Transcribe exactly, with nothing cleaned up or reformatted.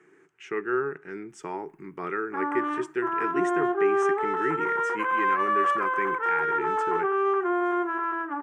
sugar and salt and butter, and like it's just they're at least they're basic ingredients, you, you know, and there's nothing added into it.